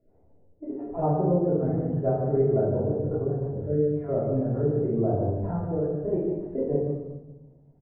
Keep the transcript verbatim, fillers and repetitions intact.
Is it possible to learn introductory level, equivalent to first year of university level calculus-based physics?